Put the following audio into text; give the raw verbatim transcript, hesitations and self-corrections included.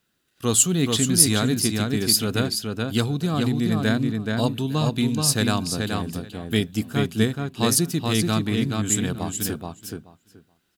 Resul-i Ekrem'i ziyaret ettikleri sırada, sırada Yahudi alimlerinden Abdullah bin Selam da geldi ve dikkatle Hazreti Peygamber'in yüzüne baktı.